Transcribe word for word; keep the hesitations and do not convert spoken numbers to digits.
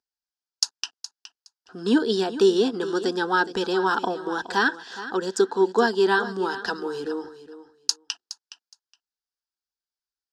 New Year Day nĩ mũthenya wa mbere wa o mwaka ũrĩa tũkũngũagĩra mwaka mwerũ.